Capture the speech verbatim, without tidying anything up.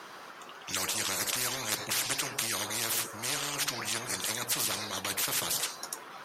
Laut ihrer Erklärung hätten Schmidt und Georgiew mehrere Studien in enger Zusammenarbeit verfasst.